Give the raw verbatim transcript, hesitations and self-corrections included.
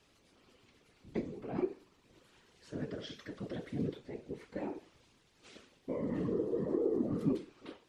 Dobra. Sobie troszeczkę podrapiemy tutaj główkę.